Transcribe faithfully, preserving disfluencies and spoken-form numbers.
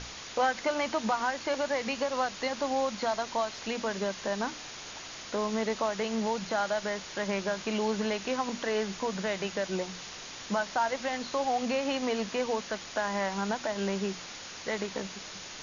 तो आजकल नहीं तो बाहर से अगर रेडी करवाते हैं तो वो ज्यादा कॉस्टली पड़ जाता है ना। तो मेरे अकॉर्डिंग वो ज्यादा बेस्ट रहेगा कि लूज लेके हम ट्रेज खुद रेडी कर लें। बस सारे फ्रेंड्स तो होंगे ही, मिलके हो सकता है है ना, पहले ही रेडी कर सकते।